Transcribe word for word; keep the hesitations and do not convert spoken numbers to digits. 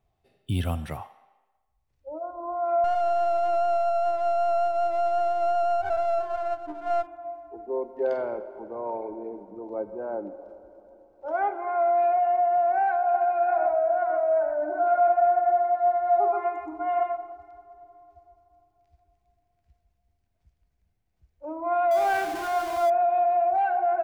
ایران را. بزرگت خدای عز و جل